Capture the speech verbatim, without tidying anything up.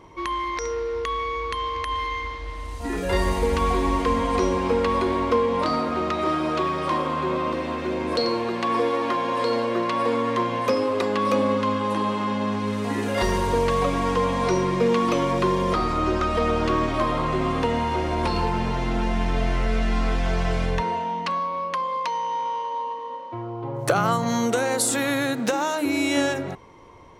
Там, де сідає